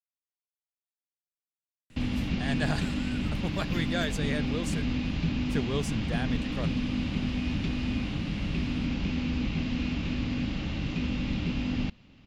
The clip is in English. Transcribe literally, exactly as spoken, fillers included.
And uh, away we go. So you had Wilson to Wilson damage across.